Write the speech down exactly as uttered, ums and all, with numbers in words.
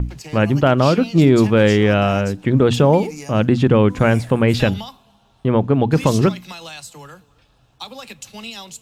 Và chúng ta nói rất nhiều về uh, chuyển đổi số, uh, digital transformation. Nhưng một cái một cái phần rất